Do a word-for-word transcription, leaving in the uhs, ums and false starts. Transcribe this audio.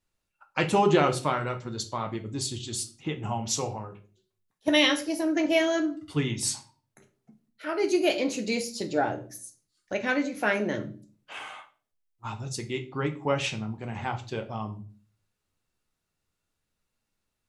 I told you I was fired up for this, Bobby, but this is just hitting home so hard. Can I ask you something, Caleb? Please. How did you get introduced to drugs? Like, how did you find them? Wow, that's a great question. I'm going to have to, um,